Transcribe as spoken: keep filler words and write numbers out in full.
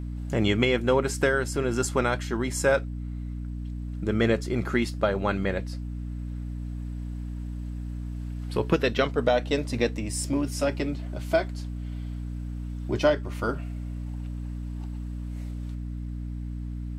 And you may have noticed there, as soon as this one actually reset, the minutes increased by one minute. So I'll put that jumper back in to get the smooth second effect, which I prefer.